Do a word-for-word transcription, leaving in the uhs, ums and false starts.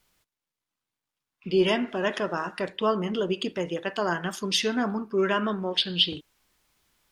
Direm per acabar que actualment la Viquipèdia catalana funciona amb un programa molt senzill.